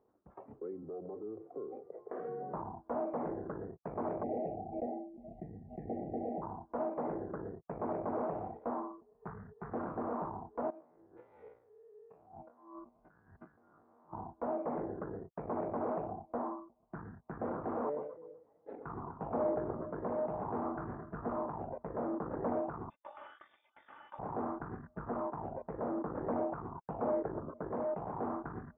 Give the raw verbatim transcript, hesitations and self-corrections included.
Rainbow Mother first.